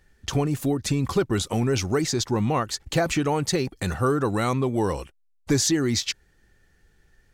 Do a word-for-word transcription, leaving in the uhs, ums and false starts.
twenty fourteen Clippers owner's racist remarks captured on tape and heard around the world. The series